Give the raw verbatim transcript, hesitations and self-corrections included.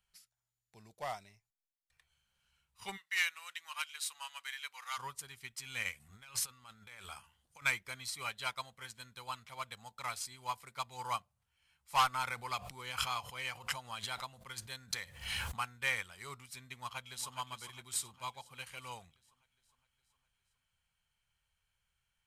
Polokwane. Gompieno dingwaga di le some a mabedi le boraro tse di fetileng Nelson Mandela o na ikanisiwa jaaka mopresidente wa ntlha wa demokrasi wa Aforika Borwa. Fa na rebola puo ya gagwe ya go tlhongwa jaaka mopresidente, Mandela yo o dutseng dingwaga di le some a mabedi le bosupa kwa kgolegelong